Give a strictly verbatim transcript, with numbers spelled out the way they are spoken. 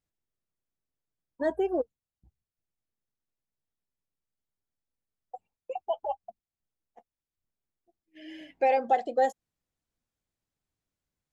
¿No te gusta? Pero en particular,